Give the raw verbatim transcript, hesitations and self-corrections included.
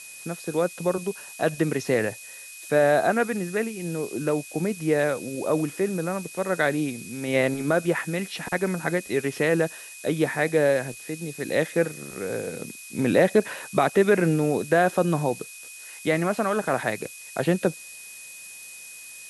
في نفس الوقت برضه قدّم رسالة. فأنا بالنسبة لي إنه لو كوميديا و أو الفيلم اللي أنا باتفرّج عليه م يعني ما بيحملش حاجة من الحاجات الرسالة، أي حاجة هتفيدني في الآخر آه، من الآخر، باعتبر إنه ده فَن هابط. يعني مثلًا أقول لك على حاجة، عشان أنت